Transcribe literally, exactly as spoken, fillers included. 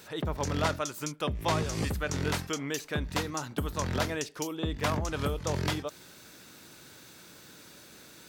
Ich performe live, alle sind dabei und nichts Battle ist für mich kein Thema. Du bist noch lange nicht Kollege und er wird auch nie was.